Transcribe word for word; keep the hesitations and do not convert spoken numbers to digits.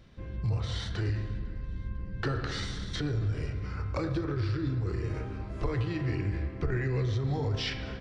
Мосты, как сцены, одержимые, погибель превозмочь.